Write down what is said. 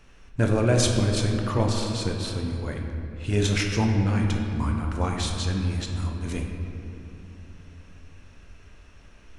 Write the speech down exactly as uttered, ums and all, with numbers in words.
Nevertheless, by Saint Cross, said Sir Uwaine, he is a strong knight, and mine advice as any is now living.